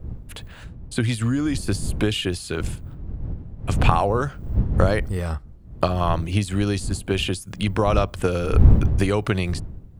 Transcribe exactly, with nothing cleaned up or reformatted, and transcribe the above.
So he's really suspicious of of power, right? Yeah. Um, he's really suspicious. You brought up the the openings